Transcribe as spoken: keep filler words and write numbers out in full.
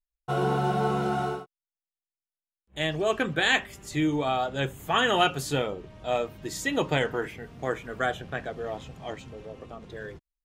And welcome back to uh, the final episode of the single-player portion, portion of Ratchet and Clank Up Your Awesome Arsenal Developer Commentary.